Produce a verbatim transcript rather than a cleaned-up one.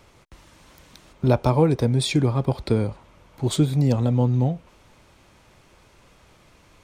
La parole est à Monsieur le rapporteur, pour soutenir l'amendement